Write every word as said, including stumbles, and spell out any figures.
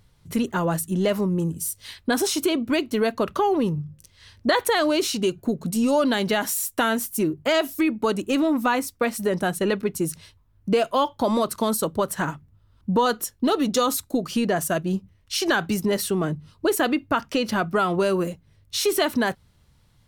three hours eleven minutes. Na so she take break the record, come win. That time when she dey cook, the whole Naija stand still. Everybody, even vice president and celebrities, they all comot come support her. But no be just cook Hilda sabi. She na businesswoman wey sabi package her brand well well. She sef na